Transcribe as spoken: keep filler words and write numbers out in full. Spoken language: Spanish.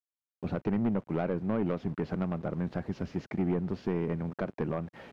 o sea, tienen binoculares, ¿no? Y los empiezan a mandar mensajes así escribiéndose en un cartelón